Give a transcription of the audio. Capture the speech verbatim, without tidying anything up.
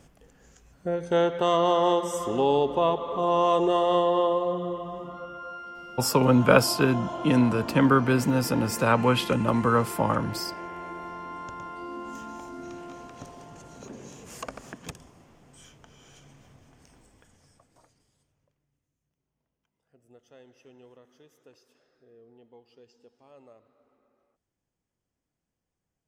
Eketa slopa pana. Also invested in the timber business and established a number of farms. Відзначаємо сьогодні урочистость у небовшестя пана.